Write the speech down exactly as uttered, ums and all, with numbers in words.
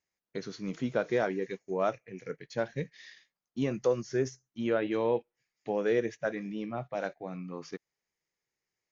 Eso significa que había que jugar el repechaje y entonces iba yo poder estar en Lima para cuando se